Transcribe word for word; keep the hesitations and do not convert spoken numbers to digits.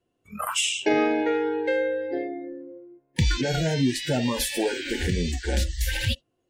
La radio está más fuerte que nunca.